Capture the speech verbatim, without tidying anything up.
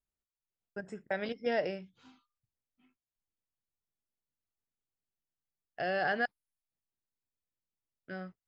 كنت بتعملي فيها ايه؟ آه انا. اه.